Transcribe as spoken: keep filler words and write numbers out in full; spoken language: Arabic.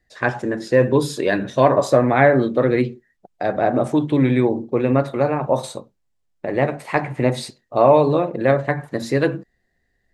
حالتي النفسية بص، يعني الحوار أثر معايا للدرجة دي. أبقى مقفول طول اليوم، كل ما أدخل ألعب أخسر. فاللعبة بتتحكم في نفسي، آه والله اللعبة بتتحكم في نفسيتك.